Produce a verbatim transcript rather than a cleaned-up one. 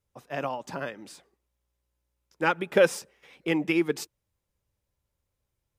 at all times. Not because in David's